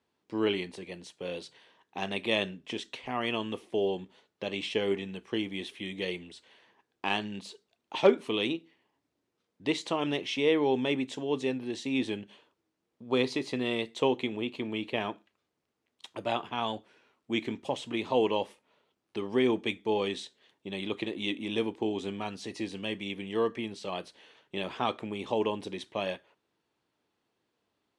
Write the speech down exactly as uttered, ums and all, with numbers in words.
brilliant against Spurs. And again, just carrying on the form that he showed in the previous few games. And hopefully, this time next year, or maybe towards the end of the season, we're sitting here talking week in, week out about how we can possibly hold off the real big boys. You know, you're looking at your, your Liverpools and Man Cities and maybe even European sides. You know, how can we hold on to this player?